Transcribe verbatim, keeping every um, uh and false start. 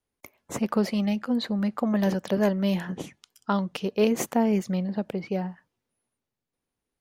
Se cocina y consume como las otras almejas, aunque esta es menos apreciada.